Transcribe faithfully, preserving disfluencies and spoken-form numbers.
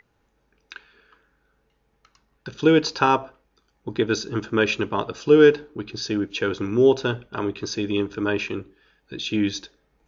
The Fluids tab will give us information about the fluid. We can see we've chosen water, and we can see the information that's used